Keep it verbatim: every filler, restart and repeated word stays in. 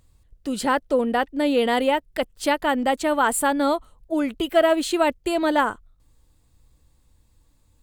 तुझ्या तोंडातनं येणाऱ्या कच्च्या कांद्याच्या वासानं उलटी करावीशी वाटतेय मला.